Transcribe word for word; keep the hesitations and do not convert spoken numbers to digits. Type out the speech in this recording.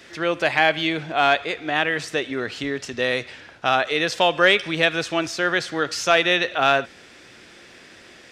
Thrilled to have you. Uh, it matters that you are here today. Uh, it is fall break. We have this one service. We're excited. Uh,